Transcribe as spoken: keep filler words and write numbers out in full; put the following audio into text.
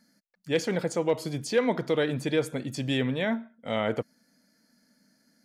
Я сегодня хотел бы обсудить тему, которая интересна и тебе, и мне. Это